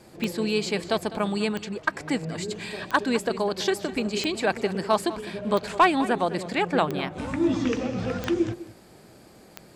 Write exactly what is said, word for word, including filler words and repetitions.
wpisuje się w to, co promujemy, czyli aktywność. A tu jest około trzysta pięćdziesiąt aktywnych osób, bo trwają zawody w triatlonie.